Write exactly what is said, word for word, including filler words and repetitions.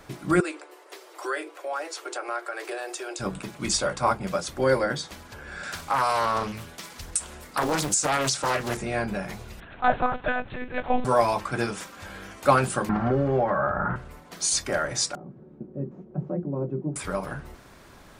really great points, which I'm not going to get into until we start talking about spoilers. Um, I wasn't satisfied with the ending. I thought that too. Overall, could have gone for more scary stuff. It's a psychological thriller.